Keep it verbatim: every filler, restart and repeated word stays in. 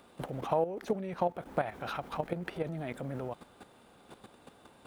ผมเขาช่วงนี้เขาแปลกๆอะครับเขาเพี้ยนๆยังไงก็ไม่รู้